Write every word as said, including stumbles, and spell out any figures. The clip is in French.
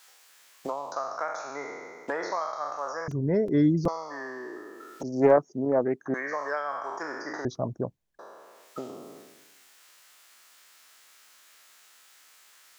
Donc, ça cache les... Mais ils sont à la troisième journée et ils ont déjà fini avec eux. Ils ont déjà remporté le titre de champion.